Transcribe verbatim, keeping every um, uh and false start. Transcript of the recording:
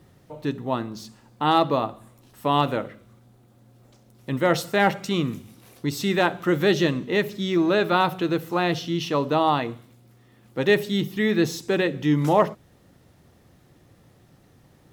adopted ones. Abba, Father. In verse thirteen, we see that provision. If ye live after the flesh, ye shall die. But if ye through the Spirit do mortify